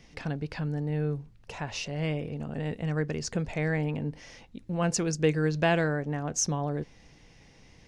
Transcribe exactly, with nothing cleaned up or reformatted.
kind of become the new cachet, you know, and, and everybody's comparing. And once it was bigger is better, and now it's smaller.